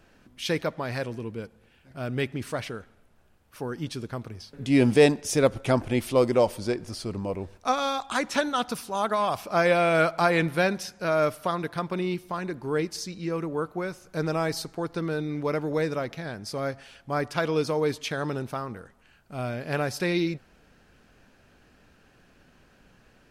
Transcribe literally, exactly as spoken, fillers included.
shake up my head a little bit and make me fresher for each of the companies. Do you invent, set up a company, flog it off? Is it the sort of model? Uh, I tend not to flog off. I uh, I invent, uh, found a company, find a great C E O to work with, and then I support them in whatever way that I can. So I, my title is always chairman and founder. Uh, and I stay